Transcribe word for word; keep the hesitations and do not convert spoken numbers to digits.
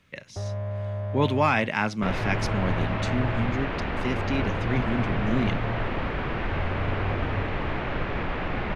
Yes. Worldwide, asthma affects more than two hundred fifty to three hundred million.